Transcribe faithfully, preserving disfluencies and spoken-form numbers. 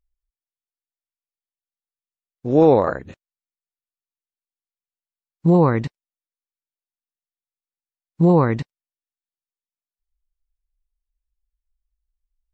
Ward. Ward. Ward.